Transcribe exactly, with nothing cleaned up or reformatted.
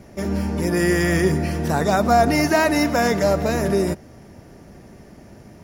Sagapani Zani Pagapani